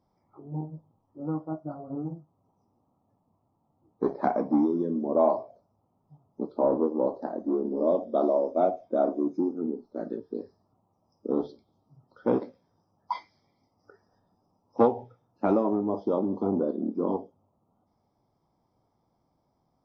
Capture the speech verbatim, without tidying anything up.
به تعدیه مراد، مطابق با تعدیه مراد بلاغت در وجوه مختلفه. درست؟ خیلی خب کلام ما خیال میکنم در اینجا